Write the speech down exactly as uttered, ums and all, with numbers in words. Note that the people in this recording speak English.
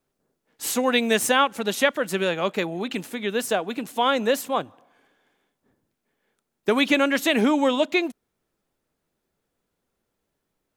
sorting this out for the shepherds. They'd be like, okay, well, we can figure this out. We can find this one. That we can understand who we're looking for.